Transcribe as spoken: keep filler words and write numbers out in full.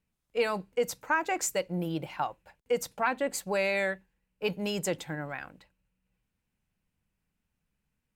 You know, it's projects that need help. It's projects where it needs a turnaround.